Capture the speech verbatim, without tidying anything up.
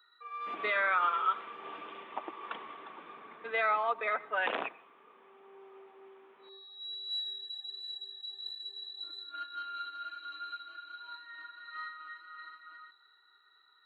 They're, uh, they're all barefoot.